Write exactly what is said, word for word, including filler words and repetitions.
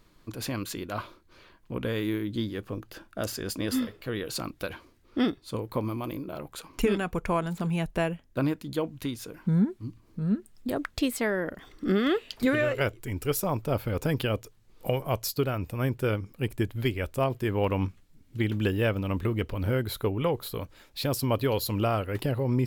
hemsida. Och det är ju j punkt se snedstreck careercenter. Mm. Så kommer man in där också. Till den här portalen som heter? Den heter Jobbteaser. Mm. Mm. Mm. Jobbteaser. Mm. Det är rätt intressant där, för jag tänker att, att studenterna inte riktigt vet alltid vad de vill bli även när de pluggar på en högskola också. Det känns som att jag som lärare kanske har